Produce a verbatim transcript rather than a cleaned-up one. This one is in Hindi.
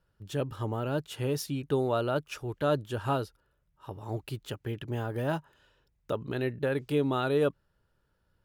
जब हमारा छः सीटों वाला छोटा जहाज़ हवाओं की चपेट में आ गया तब मैंने डर के मारे अप